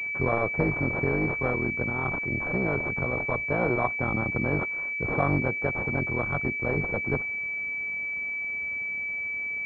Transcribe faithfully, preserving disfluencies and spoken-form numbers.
to our occasional series where we've been asking singers to tell us what their lockdown anthem is, the song that gets them into a happy place, that lifts